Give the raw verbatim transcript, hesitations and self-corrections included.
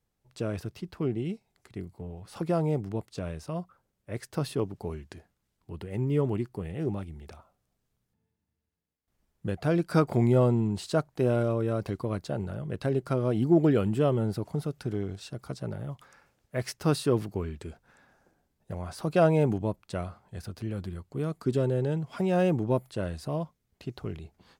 무법자에서 티톨리, 그리고 석양의 무법자에서 엑스터시 오브 골드, 모두 엔니오 모리코네의 음악입니다. 메탈리카 공연 시작되어야 될 것 같지 않나요? 메탈리카가 이 곡을 연주하면서 콘서트를 시작하잖아요. 엑스터시 오브 골드, 영화 석양의 무법자에서 들려드렸고요. 그전에는 황야의 무법자에서 티톨리,